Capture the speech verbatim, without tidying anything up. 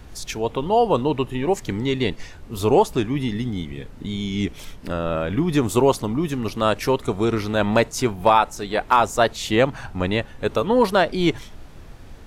с чего-то нового, но до тренировки мне лень. Взрослые люди ленивее. И э, людям, взрослым людям нужна четко выраженная мотивация. А зачем мне это нужно? И